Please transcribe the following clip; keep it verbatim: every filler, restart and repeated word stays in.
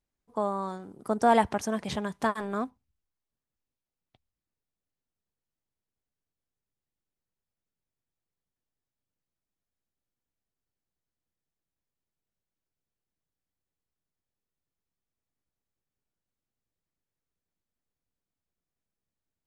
con, con todas las personas que ya no están, ¿no?